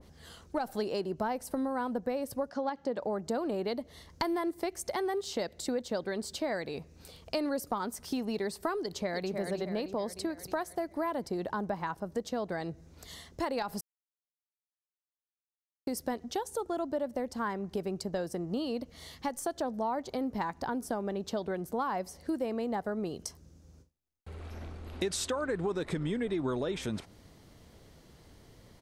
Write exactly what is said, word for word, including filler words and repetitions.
Roughly eighty bikes from around the base were collected or donated and then fixed and then shipped to a children's charity. In response, key leaders from the charity, the charity visited charity, Naples charity, to charity, express charity. their gratitude on behalf of the children. Petty officers who spent just a little bit of their time giving to those in need had such a large impact on so many children's lives who they may never meet. It started with a community relations